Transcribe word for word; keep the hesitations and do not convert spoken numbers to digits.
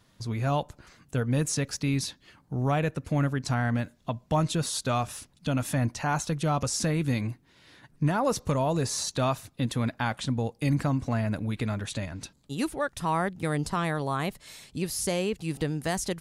We help. They're mid sixties, right at the point of retirement, a bunch of stuff, done a fantastic job of saving. Now let's put all this stuff into an actionable income plan that we can understand. You've worked hard your entire life. You've saved, you've invested